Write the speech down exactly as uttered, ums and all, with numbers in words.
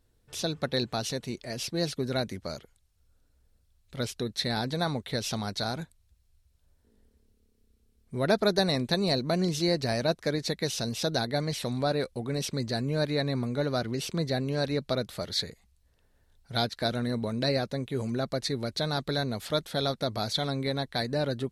વત્સલ પટેલ પાસેથી એસબીએસ ગુજરાતી પર. પ્રસ્તુત છે આજના મુખ્ય સમાચાર. વડાપ્રધાન એન્થની એલ્બાનીઝીએ જાહેરાત કરી છે કે સંસદ આગામી સોમવારે ઓગણીસમી જાન્યુઆરી અને મંગળવાર વીસમી જાન્યુઆરીએ પરત ફરશે. રાજકારણીઓ બોન્ડાઈ આતંકી હુમલા પછી વચન આપેલા નફરત ફેલાવતા ભાષણ અંગેના કાયદા રજૂ